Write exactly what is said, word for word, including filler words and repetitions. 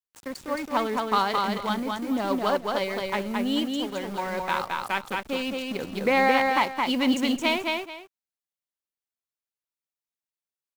For Storytellers Pod, and wanted, wanted to know what players I need, need to learn more about. Saxo Cage, Yogi Berra, even T K.